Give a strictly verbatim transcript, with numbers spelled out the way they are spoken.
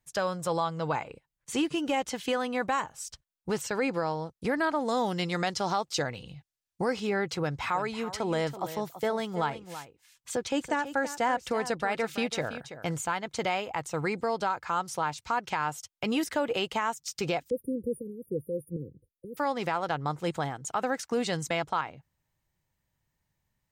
milestones along the way so you can get to feeling your best. With Cerebral, you're not alone in your mental health journey. We're here to empower, to empower you to live, you to live a fulfilling, a fulfilling life. life. So take so that take first that step, towards, step a brighter, towards a brighter future. future and sign up today at Cerebral.com slash podcast and use code ACAST to get fifteen percent off your first month. Offer only valid on monthly plans. Other exclusions may apply.